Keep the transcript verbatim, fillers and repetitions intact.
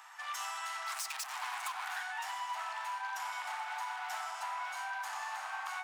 Let's get to the